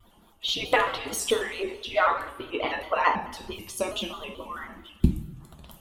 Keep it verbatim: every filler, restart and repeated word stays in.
She found history, geography, and Latin to be exceptionally boring.